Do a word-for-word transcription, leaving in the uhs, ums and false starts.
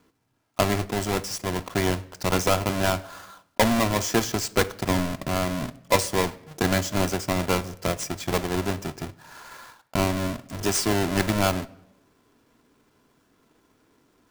A vy používate slovo queer, ktoré zahrňa o mnoho širšie spektrum um, osôb tej menšinovej sexuálnej orientácie či rodovej identity, um, kde sú nebinárne